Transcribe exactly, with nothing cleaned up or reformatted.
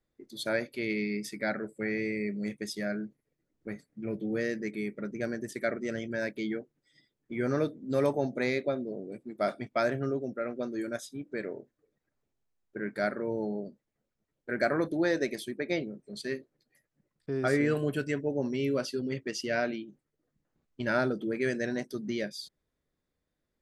Y tú sabes que ese carro fue muy especial, pues lo tuve desde que prácticamente ese carro tiene la misma edad que yo. Y yo no lo, no lo compré cuando, pues, mi pa- mis padres no lo compraron cuando yo nací, pero, pero el carro, pero el carro lo tuve desde que soy pequeño. Entonces, Sí, ha vivido sí. mucho tiempo conmigo, ha sido muy especial y, y nada, lo tuve que vender en estos días.